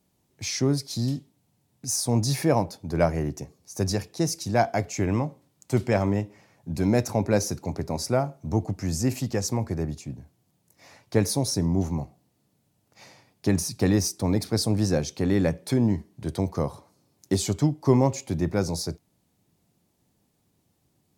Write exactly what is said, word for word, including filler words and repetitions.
choses qui sont différentes de la réalité. C'est-à-dire, qu'est-ce qui, là, actuellement, te permet de mettre en place cette compétence-là beaucoup plus efficacement que d'habitude? Quels sont ces mouvements? Quelle, quelle est ton expression de visage? Quelle est la tenue de ton corps? Et surtout, comment tu te déplaces dans cette